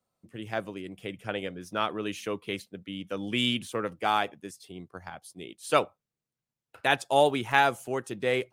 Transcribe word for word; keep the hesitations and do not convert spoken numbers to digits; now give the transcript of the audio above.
pretty heavily in Cade Cunningham is not really showcased to be the lead sort of guy that this team perhaps needs. So that's all we have for today